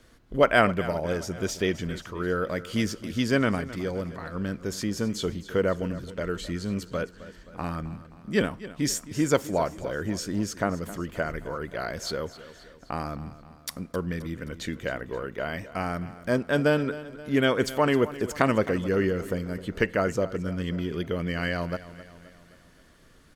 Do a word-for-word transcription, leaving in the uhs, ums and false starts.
what Adam Duvall is at this stage in his career. Like he's he's in an ideal environment this season, so he could have one of his better seasons. But um, you know, he's he's a flawed player. He's he's kind of a three category guy. So. Um, or maybe even a two category guy. Um, and, and then, you know, it's funny with, it's kind of like a yo-yo thing. Like you pick guys up and then they immediately go on the I L. That,